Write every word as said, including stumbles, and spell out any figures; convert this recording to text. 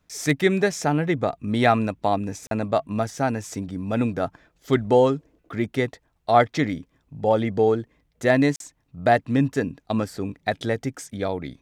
ꯁꯤꯛꯀꯤꯝꯗ ꯁꯥꯟꯅꯔꯤꯕ ꯃꯤꯌꯥꯝꯅ ꯄꯥꯝꯅ ꯁꯥꯟꯅꯕ ꯃꯁꯥꯟꯅꯁꯤꯡꯒꯤ ꯃꯅꯨꯡꯗ football, cricket, archery, volleyball, tennis, badminton, ꯑꯃꯁꯨꯡ ꯑꯦꯊꯂꯦꯇꯤꯛꯁ ꯌꯥꯎꯔꯤ꯫